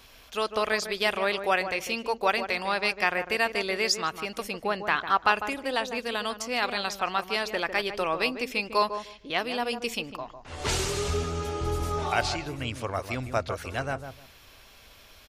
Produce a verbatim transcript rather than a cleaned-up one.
Metro Torres Villarroel cuarenta y cinco cuarenta y nueve, carretera de Ledesma ciento cincuenta. A partir de las diez de la noche abren las farmacias de la calle Toro veinticinco y Ávila veinticinco. Ha sido una información patrocinada